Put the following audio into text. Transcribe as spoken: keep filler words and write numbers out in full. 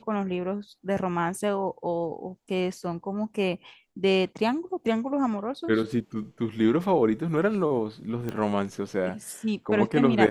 con los libros de romance o, o- o que son como que de triángulos, triángulos Pero amorosos. si tu- tus libros favoritos no eran los, los de romance, o sea, Eh, Sí, pero ¿cómo es que que los mira,